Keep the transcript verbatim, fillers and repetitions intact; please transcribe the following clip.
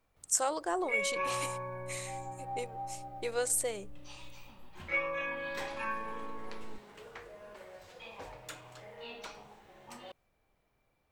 Só lugar longe. E, e você?